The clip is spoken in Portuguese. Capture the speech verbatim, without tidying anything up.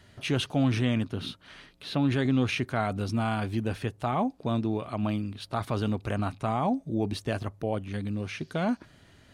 Tias congênitas, que são diagnosticadas na vida fetal, quando a mãe está fazendo o pré-natal, o obstetra pode diagnosticar.